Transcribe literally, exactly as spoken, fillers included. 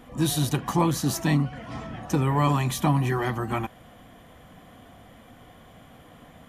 This is the closest thing to the Rolling Stones you're ever gonna